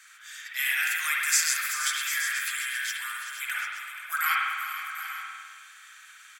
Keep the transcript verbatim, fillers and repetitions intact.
And I feel like this is the first year in a few years where we don't, we're not